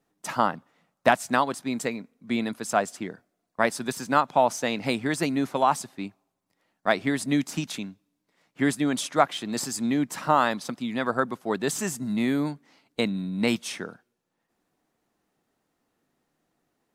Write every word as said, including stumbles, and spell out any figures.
time. That's not what's being taken, being emphasized here, right? So this is not Paul saying, hey, here's a new philosophy, right? Here's new teaching. Here's new instruction. This is new time, something you've never heard before. This is new in nature.